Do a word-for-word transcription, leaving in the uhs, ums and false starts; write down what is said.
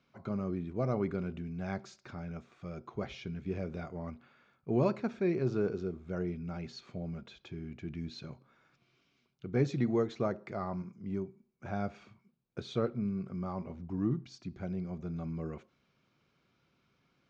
gonna be, what are we gonna do next kind of uh, question, if you have that one. A well cafe is a, is a very nice format to, to do so. It basically works like um, you have a certain amount of groups depending on the number of